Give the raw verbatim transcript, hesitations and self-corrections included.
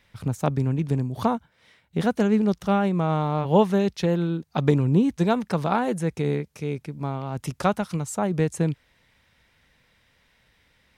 הכנסה בינונית ונמוכה, עיריית תל אביב נותרה עם הרובד של הבינונית, וגם קבעה את זה כתקרת ההכנסה היא בעצם